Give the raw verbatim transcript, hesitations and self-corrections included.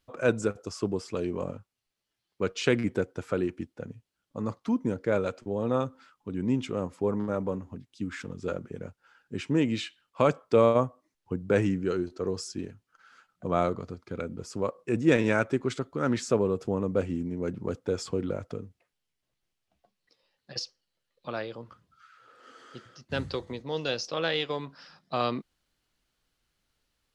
edzett a Szoboszlaival, vagy segítette felépíteni, annak tudnia kellett volna, hogy ő nincs olyan formában, hogy kijusson az é bére. És mégis hagyta, hogy behívja őt a Rossi a válogatott keretbe. Szóval egy ilyen játékost akkor nem is szabadott volna behívni, vagy, vagy te ezt hogy látod? Ezt aláírom. Itt, itt nem tudok mit mondani, ezt aláírom. Um,